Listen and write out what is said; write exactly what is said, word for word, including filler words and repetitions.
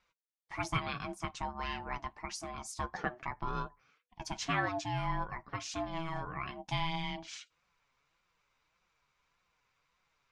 present it in such a way where the person is still comfortable to challenge you or question you or engage.